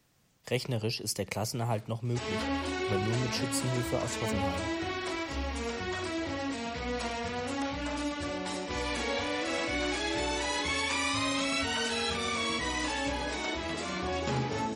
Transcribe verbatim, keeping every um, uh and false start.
Rechnerisch ist der Klassenerhalt noch möglich, aber nur mit Schützenhilfe aus Hoffenheim.